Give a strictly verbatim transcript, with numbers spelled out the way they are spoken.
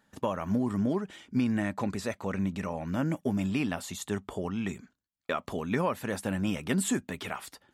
Bara mormor, min kompis Ekorren i granen och min lilla syster Polly. Ja, Polly har förresten en egen superkraft.